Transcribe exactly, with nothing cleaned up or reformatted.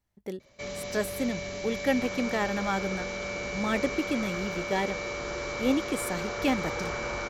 ത്തിൽ സ്ട്രെസ്സിനും ഉത്കണ്ഠയ്ക്കും കാരണമാകുന്ന മടുപ്പിക്കുന്ന ഈ വികാരം എനിക്ക് സഹിക്കാൻ പറ്റില്ല.